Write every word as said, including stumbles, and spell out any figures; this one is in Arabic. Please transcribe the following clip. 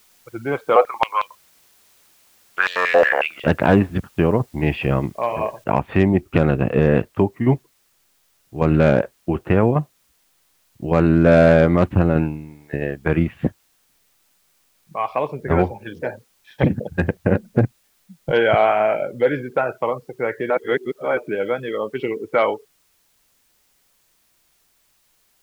ما تديني اختيارات المرة دي. انت عايز اختيارات؟ ماشي يا عم. اه. عاصمة كندا آه، طوكيو ولا اوتاوا ولا مثلا آه، باريس؟ ما خلاص انت كده اهو. سهلتها. هي باريس دي بتاعت فرنسا كده كده، بقت اليابان، يبقى ما فيش غير اوتاوا.